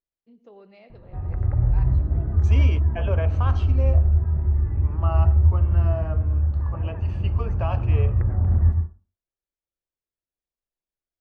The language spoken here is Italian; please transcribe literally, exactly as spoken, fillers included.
Tone dovrebbe essere facile. Sì, allora è facile, ma con, ehm, con la difficoltà che